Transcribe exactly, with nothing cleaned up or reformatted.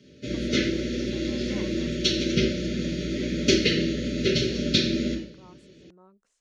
Glasses and mugs.